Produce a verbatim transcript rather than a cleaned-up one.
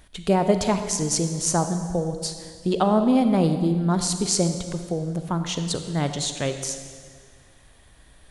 To gather taxes in the southern ports, the army and navy must be sent to perform the functions of magistrates.